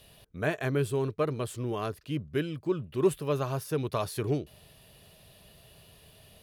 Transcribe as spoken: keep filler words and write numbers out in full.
میں ایمیزون پر مصنوعات کی بالکل درست وضاحت سے متاثر ہوں۔